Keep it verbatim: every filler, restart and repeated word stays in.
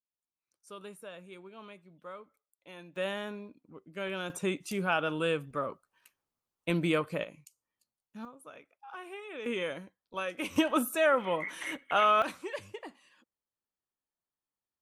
So they said, here, we're going to make you broke, and then we're going to teach you how to live broke and be okay. And I was like, I hate it here. Like, it was terrible. Uh,